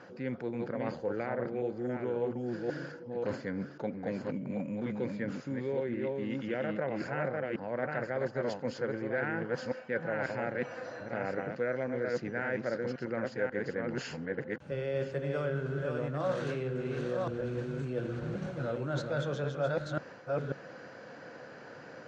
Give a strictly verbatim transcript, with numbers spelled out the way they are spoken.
tiempo de un trabajo largo, duro, duro, con, con, con, muy concienzudo y, y, y ahora trabajar, ahora cargados de responsabilidad y a trabajar para recuperar la universidad y para construir la universidad que queremos. He tenido el, el honor y, y, el, y el, en algunos casos el placer